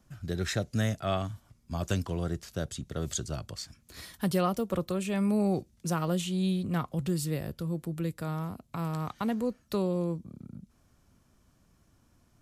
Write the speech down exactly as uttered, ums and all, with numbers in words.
jde do šatny a má ten kolorit té přípravy před zápasem. A dělá to proto, že mu záleží na odezvě toho publika, a, anebo to